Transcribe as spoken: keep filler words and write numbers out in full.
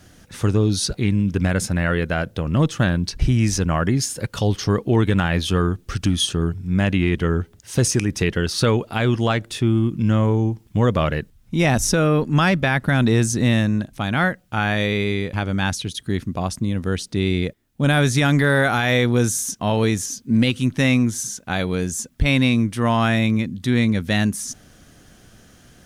For those in the medicine area that don't know Trent, he's an artist, a culture organizer, producer, mediator, facilitator. So I would like to know more about it. Yeah, so my background is in fine art. I have a master's degree from Boston University. When I was younger, I was always making things. I was painting, drawing, doing events.